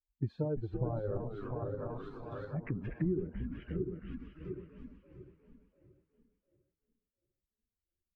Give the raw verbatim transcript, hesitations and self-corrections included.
Beside the fire, I can feel it.